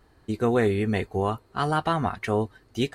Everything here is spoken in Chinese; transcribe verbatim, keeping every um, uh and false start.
一个位于美国阿拉巴马州迪